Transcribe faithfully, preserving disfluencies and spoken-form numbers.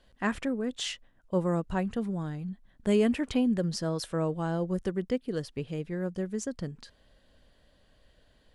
after which, over a pint of wine, they entertained themselves for a while with the ridiculous behaviour of their visitant.